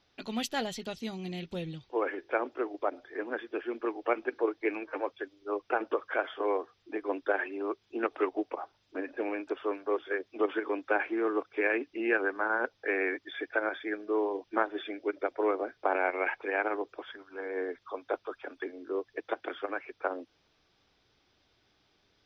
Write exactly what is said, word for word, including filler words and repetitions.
¿Cómo está la situación en el pueblo? Pues está preocupante, es una situación preocupante porque nunca hemos tenido tantos casos de contagio y nos preocupa. En este momento son doce, doce contagios los que hay y además eh, se están haciendo más de cincuenta pruebas para rastrear a los posibles contactos que han tenido estas personas que están